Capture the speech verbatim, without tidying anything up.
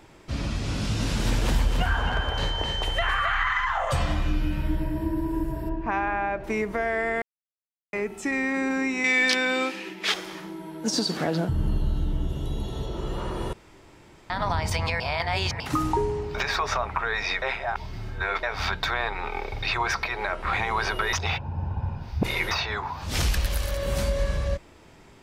Happy birthday to you. This is a present. Analyzing your N A. This will sound crazy. I have a twin. He was kidnapped when he was a baby. He was you.